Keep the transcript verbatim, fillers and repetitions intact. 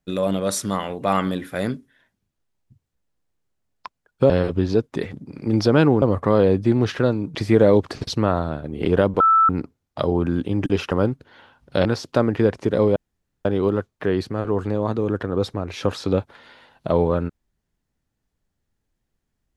اللي هو انا بسمع وبعمل، فاهم. فبالذات من زمان وانا بقرا دي المشكله إن كتير قوي بتسمع يعني راب او الانجليش كمان. آه، ناس بتعمل كده كتير قوي، يعني يقول لك يسمع له اغنيه واحده يقول لك انا بسمع للشخص ده، او